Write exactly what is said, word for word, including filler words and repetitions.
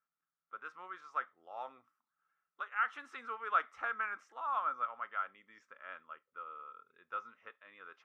But this movie's just like long, like action scenes will be like ten minutes long. And it's like, oh my god, I need these to end. Like the, it doesn't hit any of the